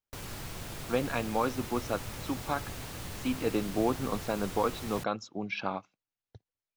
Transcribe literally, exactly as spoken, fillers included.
Wenn ein Mäusebussard zupackt, sieht er den Boden und seine Beute nur ganz unscharf.